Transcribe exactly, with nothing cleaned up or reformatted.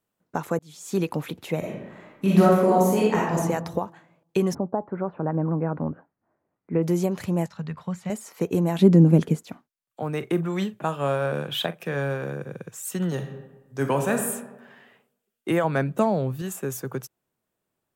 parfois difficiles et conflictuels. Ils doivent commencer à penser à trois et ne sont pas toujours sur la même longueur d'onde. Le deuxième trimestre de grossesse fait émerger de nouvelles questions. On est ébloui par euh, chaque euh, signe de grossesse et en même temps, on vit ce, ce quotidien.